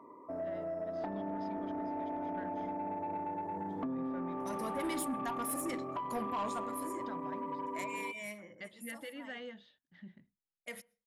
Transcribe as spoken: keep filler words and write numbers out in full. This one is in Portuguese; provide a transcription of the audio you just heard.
É, esses compram assim umas coisinhas para os nervos. Ou então até mesmo dá para fazer. Com paus dá para fazer. Também. É, é preciso ter ideias. É